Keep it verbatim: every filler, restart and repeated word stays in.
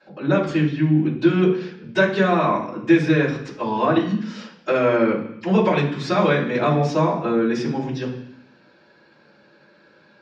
La preview de Dakar Desert Rally. Euh, on va parler de tout ça, ouais, mais avant ça, euh, laissez-moi vous dire